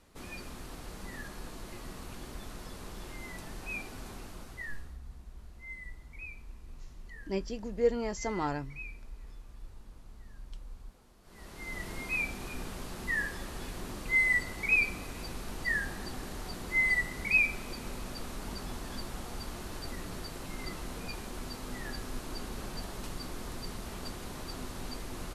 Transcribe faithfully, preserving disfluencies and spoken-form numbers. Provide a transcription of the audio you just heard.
Найти губерния Самара.